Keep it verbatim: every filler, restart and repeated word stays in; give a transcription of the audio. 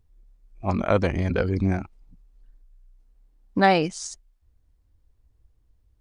on the other end of it now. Nice.